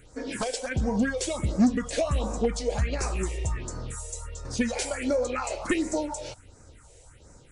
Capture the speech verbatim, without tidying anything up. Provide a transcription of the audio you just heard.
That's, that's what real do. You become what you hang out with. See, I may know a lot of people,